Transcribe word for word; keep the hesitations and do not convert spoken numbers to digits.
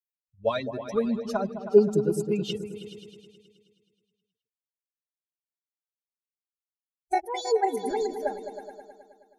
while the train chugged into the station. The train was dreadful.